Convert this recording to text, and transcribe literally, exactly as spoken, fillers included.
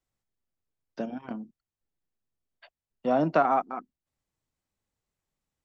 تمام. يعني انت ع- ع-